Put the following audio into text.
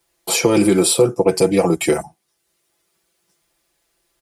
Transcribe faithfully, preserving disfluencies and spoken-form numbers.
surélever le sol pour établir le chœur.